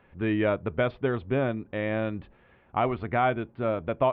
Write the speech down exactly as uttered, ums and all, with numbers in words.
the uh, the best there's been. And I was a guy that uh, that thought